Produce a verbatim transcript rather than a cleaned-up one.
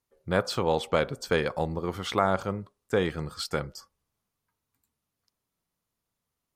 Net zoals bij de twee andere verslagen tegengestemd.